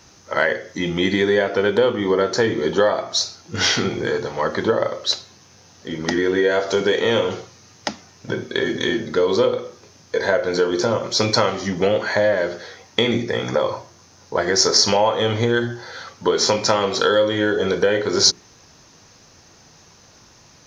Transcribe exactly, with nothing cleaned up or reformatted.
All right, immediately after the W, what I tell you, it drops. The market drops. Immediately after the M, it, it goes up. It happens every time. Sometimes you won't have anything though. Like it's a small M here, but sometimes earlier in the day, because this is